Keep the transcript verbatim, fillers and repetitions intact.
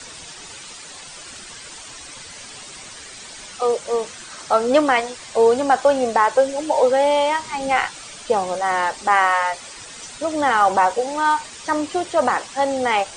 Ừ, ừ. Ờ, nhưng mà ừ, nhưng mà tôi nhìn bà tôi ngưỡng mộ ghê á Thanh ạ. Kiểu là bà lúc nào bà cũng ờ, chăm chút cho bản thân này,